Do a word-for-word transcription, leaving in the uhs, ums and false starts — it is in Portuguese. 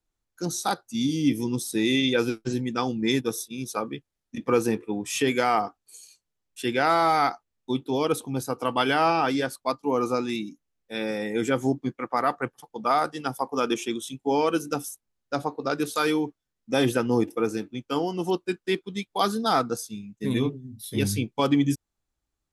cansativo, não sei, às vezes me dá um medo assim, sabe? De, por exemplo, chegar, chegar oito horas, começar a trabalhar, aí às quatro horas ali é, eu já vou me preparar para ir para a faculdade, na faculdade eu chego cinco horas e da, da faculdade eu saio dez da noite, por exemplo. Então eu não vou ter tempo de quase nada, assim, entendeu? Sim, E sim. assim, pode me dizer